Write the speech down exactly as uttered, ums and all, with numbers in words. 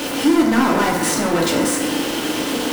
He did not like the Snow Witches.